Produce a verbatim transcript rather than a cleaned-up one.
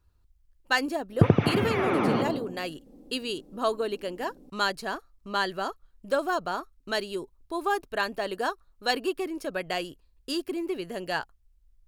పంజాబ్లో ఇరవై మూడు జిల్లాలు ఉన్నాయి, ఇవి భౌగోళికంగా మాఝా, మాల్వా, దోవాబా మరియు పువాద్ ప్రాంతాలుగా వర్గీకరించబడ్డాయి ఈ క్రింది విధంగా.